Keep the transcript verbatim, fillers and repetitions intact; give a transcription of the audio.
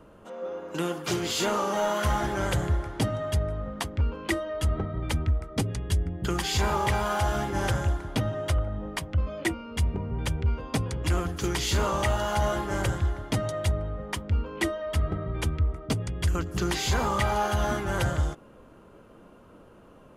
Dudu Joana, Dudu Joana, Dudu Joana, Dudu Joana.